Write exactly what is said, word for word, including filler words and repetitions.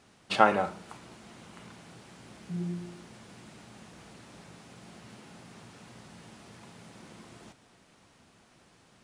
China.